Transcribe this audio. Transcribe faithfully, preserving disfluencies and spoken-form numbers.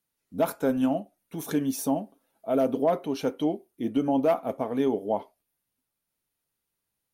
D'Artagnan, tout frémissant, alla droit au château et demanda à parler au roi.